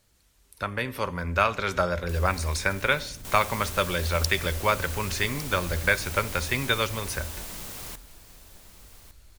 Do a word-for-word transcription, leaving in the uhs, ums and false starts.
També informen d'altres dades rellevants dels centres, tal com estableix l'article quatre punt cinc del Decret setanta-cinc de dos mil set.